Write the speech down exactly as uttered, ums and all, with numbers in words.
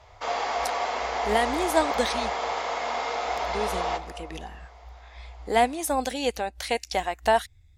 La misandrie. Deuxième vocabulaire. La misandrie est un trait de caractère